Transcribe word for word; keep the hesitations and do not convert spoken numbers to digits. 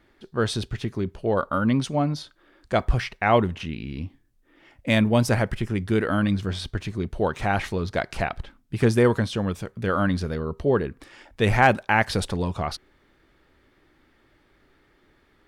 versus particularly poor earnings ones got pushed out of G E, and ones that had particularly good earnings versus particularly poor cash flows got kept because they were concerned with their earnings that they were reported. They had access to low cost.